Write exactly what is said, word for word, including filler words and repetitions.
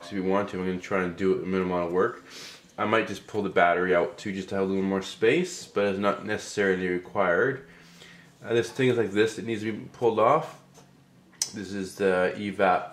if you want to. I'm going to try and do it a minimum amount of work. I might just pull the battery out too, just to have a little more space, but it's not necessarily required. Uh, this thing is like this, it needs to be pulled off. This is the E VAP